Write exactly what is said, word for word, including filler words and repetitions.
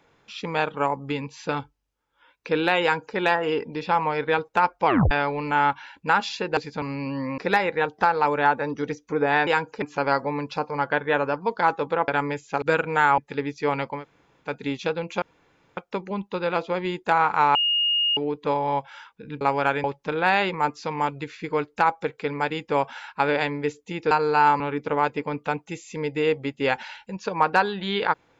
Shimer Robbins, che lei, anche lei, diciamo, in realtà poi è una, nasce da, si sono, che lei in realtà è laureata in giurisprudenza, anche se aveva cominciato una carriera da avvocato, però era messa al burnout in televisione come presentatrice. Ad un certo punto della sua vita ha avuto lavorare in out lei, ma insomma ha difficoltà perché il marito aveva investito, dalla, hanno ritrovati con tantissimi debiti, eh. Insomma da lì ha